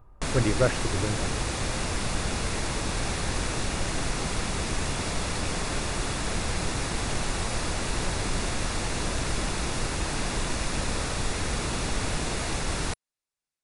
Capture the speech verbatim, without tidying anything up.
when you rush to the window.